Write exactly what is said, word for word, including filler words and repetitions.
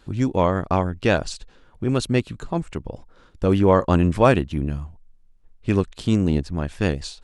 You are our guest. We must make you comfortable, though you are uninvited, you know." He looked keenly into my face.